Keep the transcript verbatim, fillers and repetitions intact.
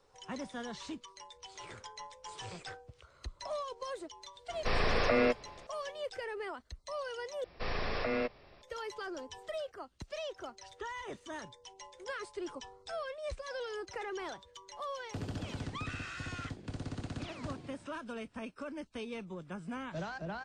Ajde sada šit. O Bože, Striko! Ovo nije karamela, ovo je vanilja. To je sladoled. Striko, Striko! Šta je sad? Znaš, Striko, ovo nije sladoled od karamele. Ovo je... Jebo te sladoled, taj korne te jebo, da znaš. Ra, ra.